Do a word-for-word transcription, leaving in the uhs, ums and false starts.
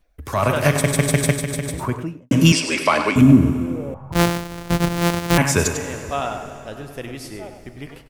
Product access. Quickly and easily find what you need. Access. Pas, t'as dit le service public.